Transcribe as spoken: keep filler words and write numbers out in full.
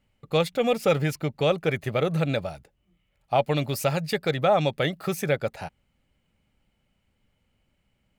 Customer ସର୍ଭିସକୁ call କରିଥିବାରୁ ଧନ୍ୟବାଦ । ଆପଣଙ୍କୁ ସାହାଯ୍ୟ କରିବା ଆମ ପାଇଁ ଖୁସିର କଥା ।